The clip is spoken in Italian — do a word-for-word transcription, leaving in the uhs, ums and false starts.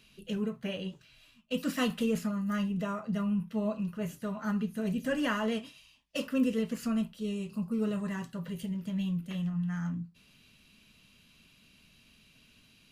europei. E tu sai che io sono ormai da, da un po' in questo ambito editoriale e quindi delle persone che, con cui ho lavorato precedentemente non...